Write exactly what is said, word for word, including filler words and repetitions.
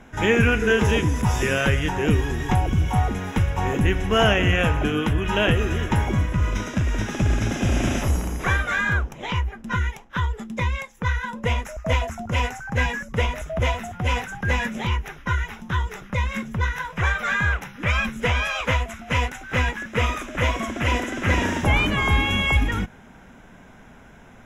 मेरो नजिक ल्याइदेऊ मेरी मायालुलाई